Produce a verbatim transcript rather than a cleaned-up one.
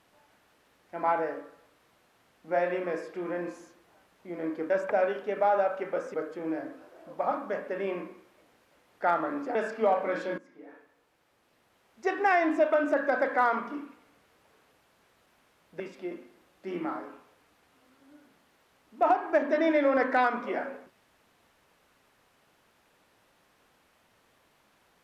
हमारे वैली में students union के दस तारीख के बाद आपके बस्ती बच्चों ने बहुत बेहतरीन काम अंजाम रेस्क्यू ऑपरेशन किया, जितना इनसे बन सकता था काम की। देश की टीम आई, बहुत बेहतरीन इन्होंने काम किया।